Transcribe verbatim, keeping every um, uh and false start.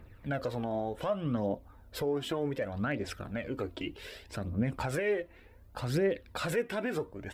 なんかその、ファンの総称みたいなのはないですからね、宇垣さんのね、風、風、風食べ族です。